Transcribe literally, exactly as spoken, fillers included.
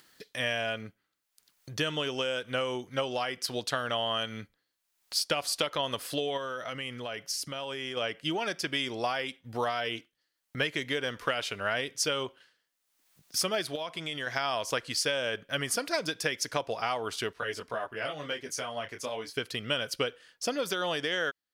and dimly lit, no no lights will turn on, stuff stuck on the floor. I mean, like smelly, like you want it to be light, bright, make a good impression, right? So somebody's walking in your house, like you said, I mean, sometimes it takes a couple hours to appraise a property. I don't want to make it sound like it's always fifteen minutes, but sometimes they're only there